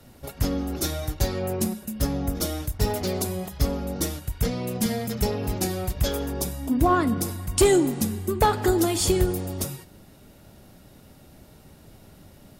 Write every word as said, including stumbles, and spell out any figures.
One, two, buckle my shoe.